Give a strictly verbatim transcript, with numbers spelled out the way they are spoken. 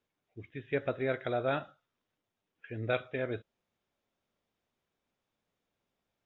Justizia patriarkala da jendartea bezala.